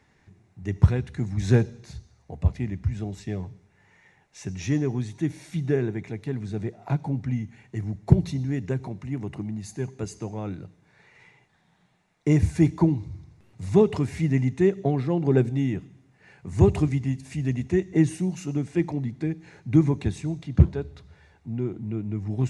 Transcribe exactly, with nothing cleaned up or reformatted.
des prêtres que vous êtes, en particulier les plus anciens, cette générosité fidèle avec laquelle vous avez accompli et vous continuez d'accomplir votre ministère pastoral est fécond. Votre fidélité engendre l'avenir. Votre fidélité est source de fécondité, de vocation qui peut-être ne, ne, ne vous